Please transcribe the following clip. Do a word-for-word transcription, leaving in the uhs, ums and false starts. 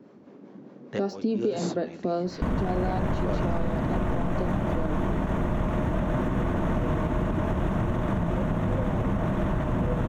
Dusty Bed and Breakfast, Jalan Chichau, and Brompton Road.